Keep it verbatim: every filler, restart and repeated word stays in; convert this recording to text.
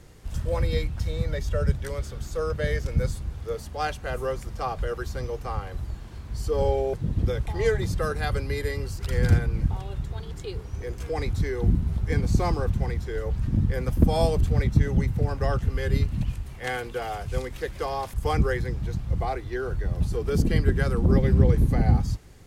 twenty eighteen, they started doing some surveys, and this the splash pad rose to the top every single time. So the community started having meetings in fall of twenty-two. In twenty-two, in the summer of twenty-two. In the fall of twenty-two, we formed our committee, and uh, then we kicked off fundraising just about a year ago. So this came together really, really fast.